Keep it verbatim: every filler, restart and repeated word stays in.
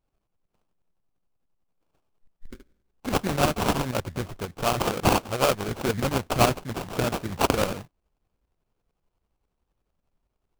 This may not seem like a difficult process. However, if you have many attachments and sensors uh,